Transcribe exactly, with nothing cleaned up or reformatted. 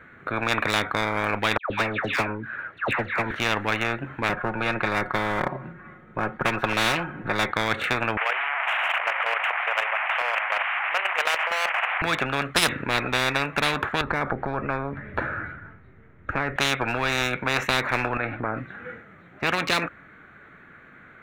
គឺមានកីឡាករល្បីៗប្រចាំប្រទេសកម្ពុជារបស់យើងបាទរួមមានកីឡាករបាទព្រំសំណាងកីឡាករឈឿងរវៃកីឡាករឈុកសេរីបន្ទងបាទនិងកីឡាករមួយចំនួនទៀតបាទដែលនឹងត្រូវធ្វើការប្រកួតនៅថ្ងៃទី 6 មេសាខាងមុខនេះបាទយើងរងចាំ